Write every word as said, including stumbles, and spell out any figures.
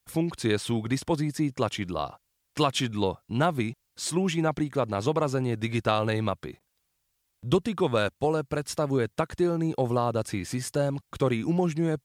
Funkcie sú k dispozícii tlačidlá. Tlačidlo Navi slúži napríklad na zobrazenie digitálnej mapy. Dotykové pole predstavuje taktilný ovládací systém, ktorý umožňuje